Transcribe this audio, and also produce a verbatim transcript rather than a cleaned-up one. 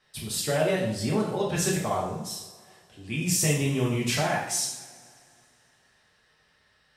From Australia, New Zealand, or the Pacific Islands, please send in your new tracks.